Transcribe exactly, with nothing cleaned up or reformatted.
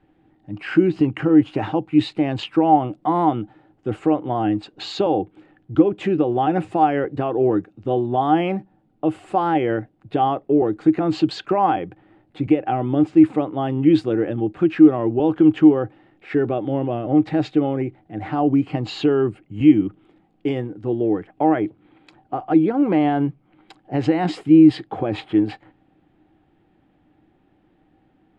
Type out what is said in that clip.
and truth and courage to help you stand strong on the front lines. So go to the line of fire dot org, the line of fire dot org. Click on subscribe to get our monthly Frontline newsletter, and we'll put you in our welcome tour, share about more of my own testimony and how we can serve you in the Lord. All right. Uh, a young man has asked these questions.